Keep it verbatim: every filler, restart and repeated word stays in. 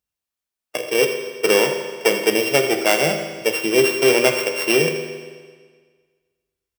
Aquest, però, quan coneix l'advocada, decideix fer una excepció